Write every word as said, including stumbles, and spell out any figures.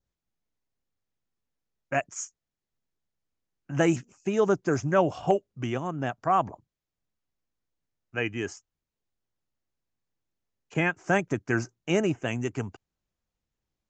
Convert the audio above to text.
That's, they feel that there's no hope beyond that problem. They just can't think that there's anything that can